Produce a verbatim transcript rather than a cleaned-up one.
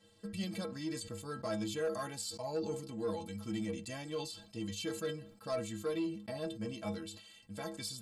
European cut reed is preferred by légère artists all over the world, including Eddie Daniels, David Schifrin, Corrado Giuffretti, and many others. In fact, this is